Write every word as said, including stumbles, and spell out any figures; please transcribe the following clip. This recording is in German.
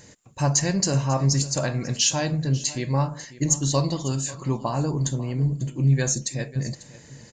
Patente haben sich zu einem entscheidenden Thema insbesondere für globale Unternehmen und Universitäten entwickelt.